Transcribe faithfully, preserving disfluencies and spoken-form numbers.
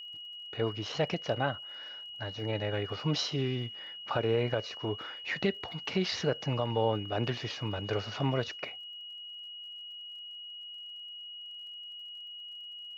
배우기 시작했잖아. 나중에 내가 이거 솜씨 발휘해가지고 휴대폰 케이스 같은 거 한번 만들 수 있으면 만들어서 선물해줄게.